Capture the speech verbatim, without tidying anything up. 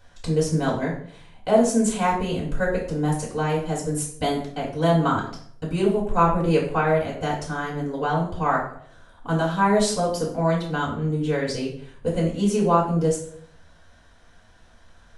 To Miss Miller, Edison's happy and perfect domestic life has been spent at Glenmont, a beautiful property acquired at that time in Llewellyn Park on the higher slopes of Orange Mountain, New Jersey, within easy walking distance